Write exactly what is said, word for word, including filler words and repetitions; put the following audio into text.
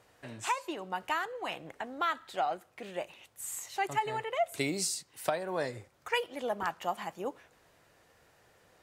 Heddiw mae gan Wyn ymadrodd grêt. Shall I tell okay. you what it is? Please, fire away. Great little ymadrodd heddiw.